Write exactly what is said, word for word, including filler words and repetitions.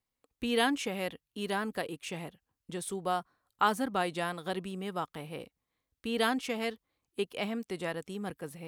پیران شہر ایران کا ایک شہر جو صوبہ آذربائیجان غربی میں واقع ہے پیران شہر ایک اہم تجارتی مرکز ہے۔